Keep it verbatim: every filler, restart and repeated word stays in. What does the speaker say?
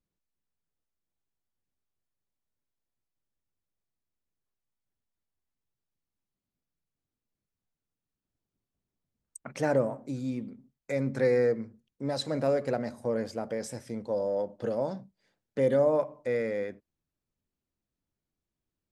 Claro, y entre, me has comentado de que la mejor es la P S cinco Pro, pero eh,